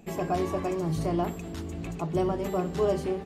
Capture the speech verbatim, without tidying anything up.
सकाळी सकाळी नाश्त्याला आपल्यामध्ये भरपूर असे